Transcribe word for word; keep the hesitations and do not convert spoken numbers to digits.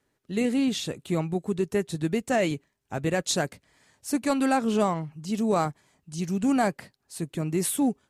Les riches qui ont beaucoup de têtes de bétail, aberatsak. Ceux qui ont de l'argent, dirua, dirudunak. Ceux qui ont des sous,